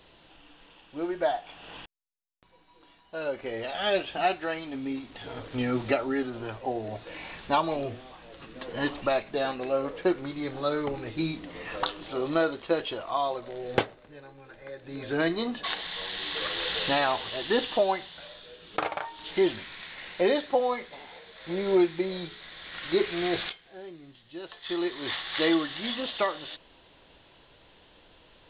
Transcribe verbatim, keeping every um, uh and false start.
We'll be back. Okay, I, I drained the meat, you know, got rid of the oil. Now I'm going to, it's back down to low, took medium low on the heat. So another touch of olive oil. Then I'm going to add these onions. Now, at this point, excuse me, at this point, you would be getting this onions just till it was, they were, you just starting to